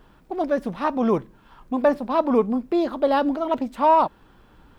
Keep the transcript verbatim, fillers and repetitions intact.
ก็มึงเป็นสุภาพบุรุษมึงเป็นสุภาพบุรุษมึงปี้เขาไปแล้วมึงก็ต้องรับผิดชอบ